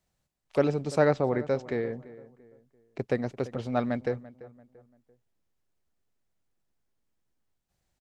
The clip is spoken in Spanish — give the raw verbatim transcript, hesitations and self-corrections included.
¿Cuáles son tus sagas favoritas que, que tengas pues personalmente?